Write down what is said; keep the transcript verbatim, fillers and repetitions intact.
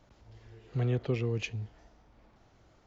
мне тоже очень